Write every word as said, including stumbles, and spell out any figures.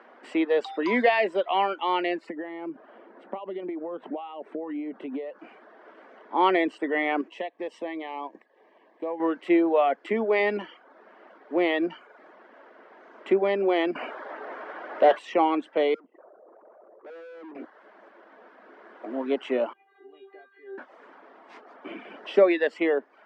see this. For you guys that aren't on Instagram, it's probably going to be worthwhile for you to get on Instagram. Check this thing out. Go over to uh, two win win. two win win. That's Sean's page. And we'll get you linked up here. Show you this here.